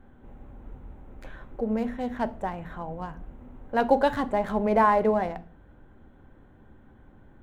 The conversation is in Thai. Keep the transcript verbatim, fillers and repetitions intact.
กูไม่เคยขัดใจเขาอะแล้วกูก็ขัดใจเขาไม่ได้ด้วยอะ